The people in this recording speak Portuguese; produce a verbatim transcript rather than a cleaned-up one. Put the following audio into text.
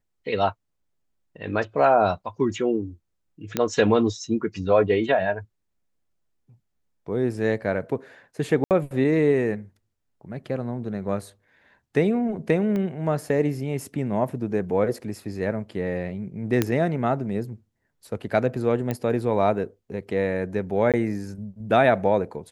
sei lá. É mais pra, pra curtir um, um final de semana, uns cinco episódios aí já era. Pois é, cara. Pô, você chegou a ver. Como é que era o nome do negócio? Tem, um, tem um- uma sériezinha spin-off do The Boys que eles fizeram, que é em, em desenho animado mesmo. Só que cada episódio é uma história isolada, é, que é The Boys Diabolical.